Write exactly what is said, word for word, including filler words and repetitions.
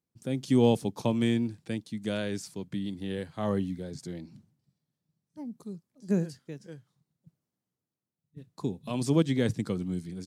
Thank you all for coming. Thank you guys for being here. How are you guys doing? I'm good. Good, good. Yeah. Yeah, cool. Um, so what do you guys think of the movie?